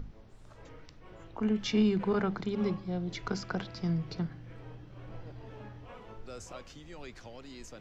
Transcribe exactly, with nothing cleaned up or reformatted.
включи егора крида девочка с картинки